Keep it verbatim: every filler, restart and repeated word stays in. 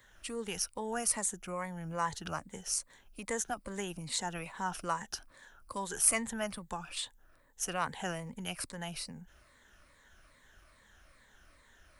Julius always has the drawing room lighted like this. He does not believe in shadowy half-light, calls it sentimental bosh, said Aunt Helen in explanation.